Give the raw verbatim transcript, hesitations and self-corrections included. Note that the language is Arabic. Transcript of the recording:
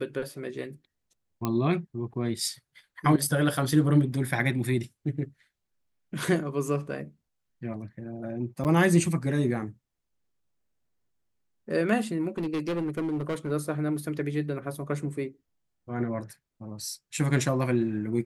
بس مجاني. والله هو كويس. حاول مم. تستغل خمسين برامج دول في حاجات مفيدة. بالظبط يعني. يلا خير. انت طب انا عايز اشوفك قريب يعني. آه، ماشي، ممكن نتجنب نكمل نقاشنا ده، الصراحة أنا مستمتع بيه جدا وحاسس نقاش مفيد. وانا برضه خلاص اشوفك ان شاء الله في الويك